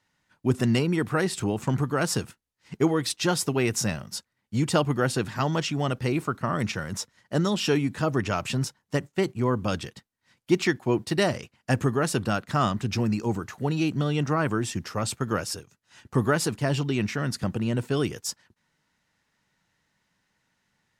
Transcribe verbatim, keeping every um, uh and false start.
with the Name Your Price tool from Progressive. It works just the way it sounds. You tell Progressive how much you want to pay for car insurance, and they'll show you coverage options that fit your budget. Get your quote today at Progressive dot com to join the over twenty-eight million drivers who trust Progressive. Progressive Casualty Insurance Company and Affiliates.